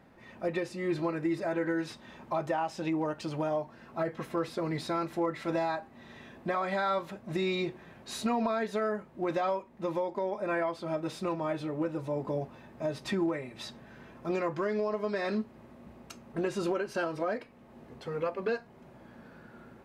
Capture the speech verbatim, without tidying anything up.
I just use one of these editors. Audacity works as well. I prefer Sony SoundForge for that. Now I have the Snowmiser without the vocal, and I also have the Snowmiser with the vocal as two waves. I'm going to bring one of them in, and this is what it sounds like. Turn it up a bit.